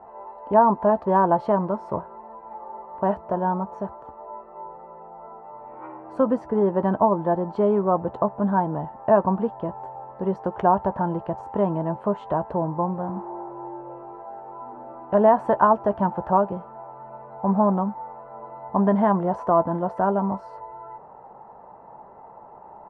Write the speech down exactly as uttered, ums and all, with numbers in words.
Jag antar att vi alla kände oss så, på ett eller annat sätt. Så beskriver den åldrade J. Robert Oppenheimer ögonblicket då det står klart att han lyckats spränga den första atombomben. Jag läser allt jag kan få tag i. Om honom, om den hemliga staden Los Alamos.